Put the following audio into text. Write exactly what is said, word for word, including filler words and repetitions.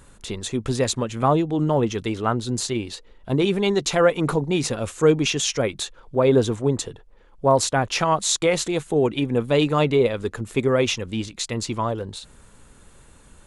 who possess much valuable knowledge of these lands and seas, and even in the terra incognita of Frobisher's Straits, whalers have wintered, whilst our charts scarcely afford even a vague idea of the configuration of these extensive islands.